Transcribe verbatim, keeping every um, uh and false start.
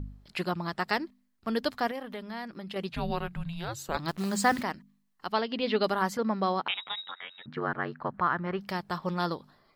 juga mengatakan menutup karir dengan menjadi juara dunia sangat mengesankan. Apalagi dia juga berhasil membawa juarai Copa America tahun lalu.